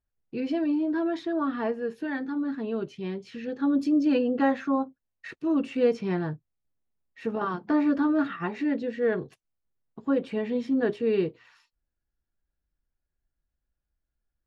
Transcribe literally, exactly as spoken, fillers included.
有些明星他们生完孩子，虽然他们很有钱，其实他们经济应该说是不缺钱的，是吧？但是他们还是就是会全身心的去，